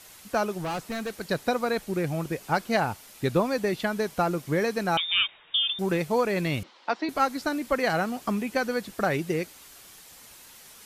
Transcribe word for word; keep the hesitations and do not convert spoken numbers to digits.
ਤਾਲੁਕ ਵਾਸੀਆਂ ਦੇ ਪਝੱਤਰ ਵਰੇ ਪੂਰੇ ਹੋਣ ਤੇ ਆਖਿਆ ਕਿ ਦੋਵੇਂ ਦੇਸ਼ਾਂ ਦੇ ਤਾਲੁਕ ਵੇਲੇ ਦੇ ਨਾਲ ਪੂਰੇ ਹੋ ਰਹੇ ਨੇ। ਅਸੀਂ ਪਾਕਿਸਤਾਨੀ ਪੜਿਆਰਾਂ ਨੂੰ ਅਮਰੀਕਾ ਦੇ ਵਿੱਚ ਪੜ੍ਹਾਈ ਦੇ